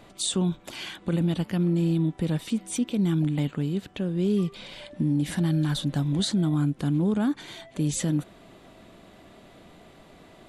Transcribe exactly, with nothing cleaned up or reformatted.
so mbola miaraka amin'ny mopera fitsika ny amin'ilay roa hevitra hoe ny fananana azon-damosina ho an'ny tanora dia isan'ny